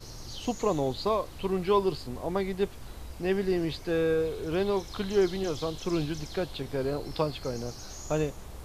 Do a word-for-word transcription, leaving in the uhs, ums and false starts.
Supra'n olsa turuncu alırsın ama gidip ne bileyim işte Renault Clio'ya biniyorsan turuncu dikkat çeker yani, utanç kaynağı. Hani